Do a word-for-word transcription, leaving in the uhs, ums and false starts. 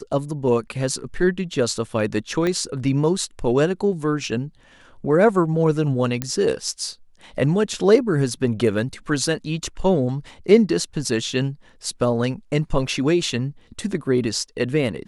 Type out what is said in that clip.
of the book has appeared to justify the choice of the most poetical version wherever more than one exists, and much labor has been given to present each poem in disposition, spelling, and punctuation to the greatest advantage.